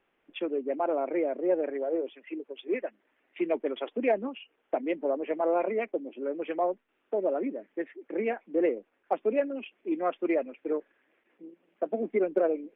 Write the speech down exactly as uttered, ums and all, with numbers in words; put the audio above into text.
hecho de llamar a la ría Ría de Ribadeo, si así lo consideran, sino que los asturianos también podamos llamar a la ría como se lo hemos llamado toda la vida, que es Ría de Leo. Asturianos y no asturianos, pero tampoco quiero entrar en,